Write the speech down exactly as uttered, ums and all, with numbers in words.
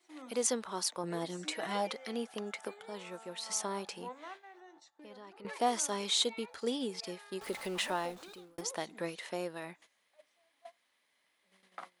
It is impossible, madam, to add anything to the pleasure of your society. Yet I confess I should be pleased if you could contrive to do us that great favor.